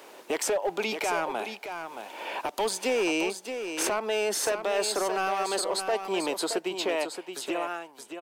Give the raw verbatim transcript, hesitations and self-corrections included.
jak se oblíkáme. Jak se oblíkáme. A později, a později sami sebe sami srovnáváme s ostatními, co se týče vzdělání.